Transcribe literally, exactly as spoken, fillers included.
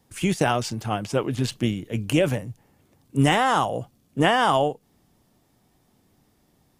a few thousand times. That would just be a given. Now, now,